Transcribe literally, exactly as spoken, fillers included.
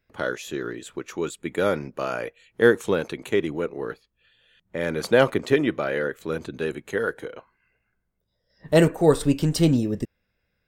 Empire series, which was begun by Eric Flint and Katie Wentworth, and is now continued by Eric Flint and David Carrico. And of course, we continue with the